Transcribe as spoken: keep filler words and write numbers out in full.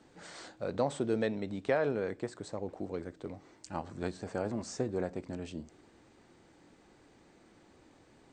Dans ce domaine médical, qu'est-ce que ça recouvre exactement? Alors, vous avez tout à fait raison, c'est de la technologie.